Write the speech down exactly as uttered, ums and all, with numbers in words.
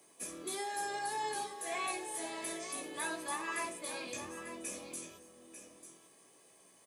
New faces, she knows the high stakes.